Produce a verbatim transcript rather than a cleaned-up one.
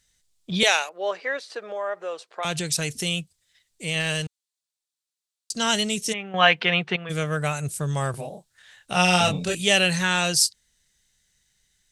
Yeah, well, here's to more of those projects, I think, and it's not anything like anything we've ever gotten from Marvel, uh, but yet it has